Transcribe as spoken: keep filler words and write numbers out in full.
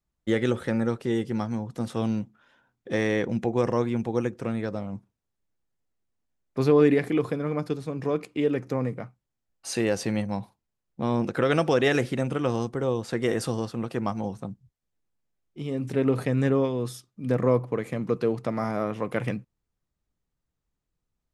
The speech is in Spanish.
ya que los géneros que, que más me gustan son eh, un poco de rock y un poco de electrónica también. Entonces vos dirías que los géneros que más te gustan son rock y electrónica. Sí, así mismo. No, creo que no podría elegir entre los dos, pero sé que esos dos son los que más me gustan. Y entre los géneros de rock, por ejemplo, ¿te gusta más rock argentino?